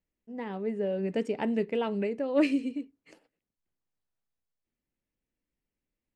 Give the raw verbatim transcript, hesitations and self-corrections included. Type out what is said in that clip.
Nào bây giờ người ta chỉ ăn được cái lòng đấy thôi.